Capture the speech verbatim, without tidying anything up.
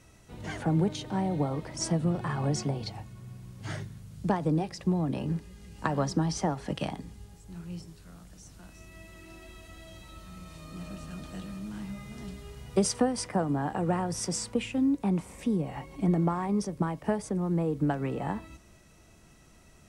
from which I awoke several hours later. By the next morning, I was myself again. There's no reason for all this fuss. I've never felt better in my whole life. This first coma aroused suspicion and fear in the minds of my personal maid, Maria,